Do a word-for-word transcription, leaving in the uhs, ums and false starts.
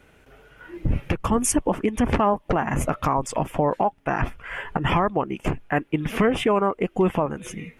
The concept of interval class accounts for octave, anharmonic, and inversional equivalency.